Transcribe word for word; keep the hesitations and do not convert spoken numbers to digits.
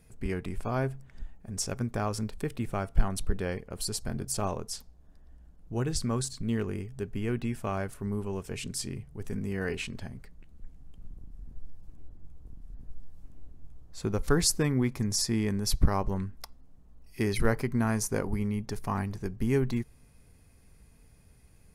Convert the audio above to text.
of B O D five and seven thousand fifty-five pounds per day of suspended solids. What is most nearly the B O D five removal efficiency within the aeration tank? So the first thing we can see in this problem is recognize that we need to find the B O D